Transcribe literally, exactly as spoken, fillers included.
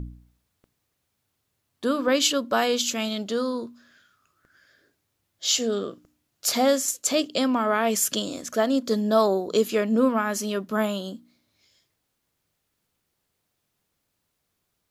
Do racial bias training. Do, shoot, test, take M R I scans. Because I need to know if your neurons in your brain